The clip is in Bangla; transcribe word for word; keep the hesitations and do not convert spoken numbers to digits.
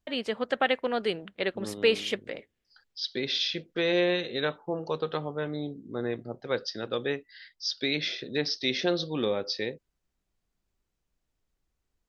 পারি যে হতে পারে কোনোদিন এরকম স্পেসশিপে? স্পেসশিপে এরকম কতটা হবে আমি মানে ভাবতে পারছি না, তবে স্পেস যে স্টেশনস গুলো আছে